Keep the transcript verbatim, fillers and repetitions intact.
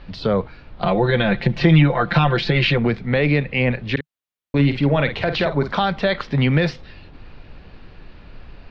So uh, we're going to continue our conversation with Megan and Jerry. If you want to catch up with context and you missed